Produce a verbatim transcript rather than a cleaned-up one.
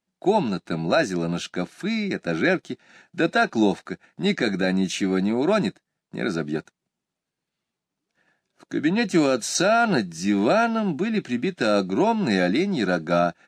комнатам, лазила на шкафы, этажерки, да так ловко, никогда ничего не уронит, не разобьет. В кабинете у отца над диваном были прибиты огромные оленьи рога,